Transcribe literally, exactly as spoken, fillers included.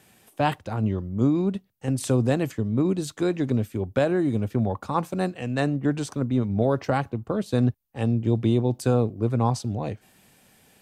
effect on your mood. And so then if your mood is good, you're going to feel better. You're going to feel more confident. And then you're just going to be a more attractive person and you'll be able to live an awesome life.